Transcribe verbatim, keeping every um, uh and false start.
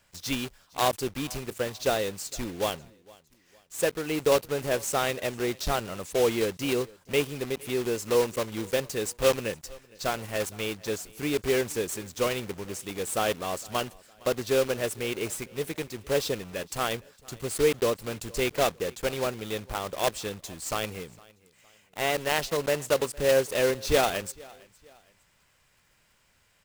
G after beating the French giants two one. Separately, Dortmund have signed Emre Can on a four-year deal, making the midfielder's loan from Juventus permanent. Can has made just three appearances since joining the Bundesliga side last month, but the German has made a significant impression in that time to persuade Dortmund to take up their twenty-one million pound option to sign him. And national men's doubles pairs Aaron Chia and